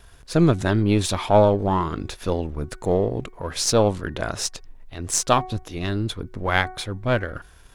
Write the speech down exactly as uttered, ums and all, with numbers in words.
Some of them used a hollow wand filled with gold or silver dust, and stopped at the ends with wax or butter.